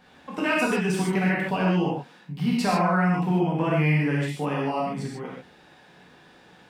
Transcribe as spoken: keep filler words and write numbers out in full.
Something else I did this weekend, I got to play a little guitar around the pool with my buddy Andy that I used to play a lot of music with.